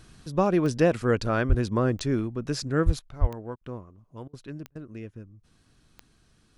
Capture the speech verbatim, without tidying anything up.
His body was dead for a time, and his mind too, but this nervous power worked on, almost independently of him.